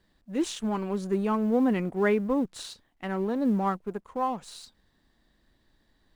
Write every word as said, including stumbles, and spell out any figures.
This one was the young woman in gray boots and a linen marked with a cross.